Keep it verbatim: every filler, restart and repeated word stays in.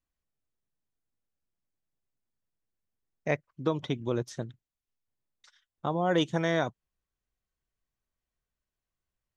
একদম ঠিক বলেছেন। আমার এখানে